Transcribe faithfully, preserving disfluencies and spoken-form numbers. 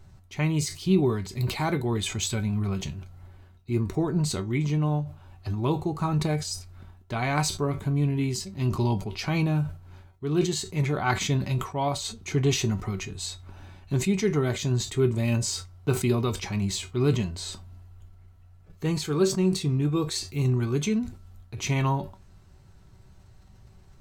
Chinese keywords and categories for studying religion, the importance of regional and local contexts, diaspora communities and global China, religious interaction and cross-tradition approaches, and future directions to advance the field of Chinese religions. Thanks for listening to New Books in Religion, a channel